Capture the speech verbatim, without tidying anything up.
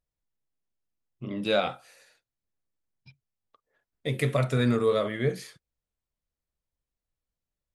Ya. ¿En qué parte de Noruega vives?